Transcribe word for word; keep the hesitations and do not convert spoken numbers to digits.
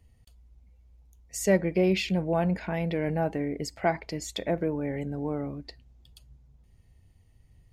Segregation of one kind or another is practiced everywhere in the world.